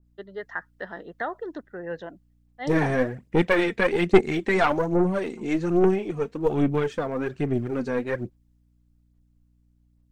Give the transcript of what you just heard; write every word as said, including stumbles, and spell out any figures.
নিজে থাকতে হয়, এটাও কিন্তু প্রয়োজন, তাই না? হ্যাঁ হ্যাঁ এটা এটা এইটা এইটাই আমার মনে হয় এই জন্যই হয়তো ওই বয়সে আমাদেরকে বিভিন্ন জায়গায়